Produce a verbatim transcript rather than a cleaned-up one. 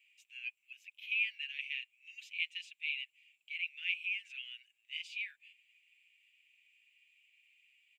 That was a can that I had most anticipated getting my hands on this year.